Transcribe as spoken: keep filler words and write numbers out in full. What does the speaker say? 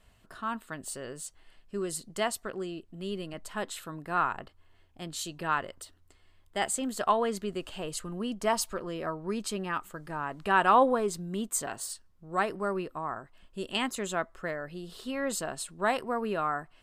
conferences who was desperately needing a touch from God, and she got it. That seems to always be the case. When we desperately are reaching out for God, God always meets us right where we are. He answers our prayer. He hears us right where we are,